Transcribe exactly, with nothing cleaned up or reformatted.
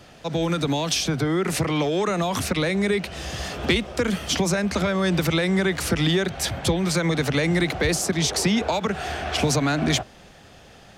Bohnen den Match dadurch verloren nach Verlängerung. Bitter schlussendlich, wenn man in der Verlängerung verliert. Besonders wenn man in der Verlängerung besser war. Aber schlussendlich